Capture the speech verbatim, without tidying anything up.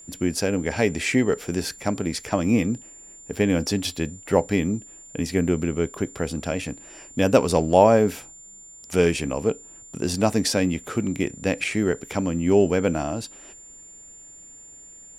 We'd say to him, go, hey, the shoe rep for this company's coming in. If anyone's interested, drop in, and he's going to do a bit of a quick presentation. Now, that was a live version of it, but there's nothing saying you couldn't get that shoe rep to come on your webinars.